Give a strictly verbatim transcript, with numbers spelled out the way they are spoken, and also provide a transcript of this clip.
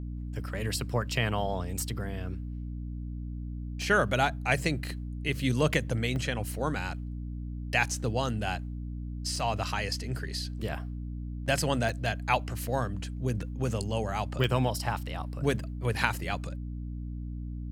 the creator support channel, Instagram. Sure, but I, I think if you look at the main channel format, that's the one that saw the highest increase. Yeah. That's the one that that outperformed with with a lower output. With almost half the output. With with half the output.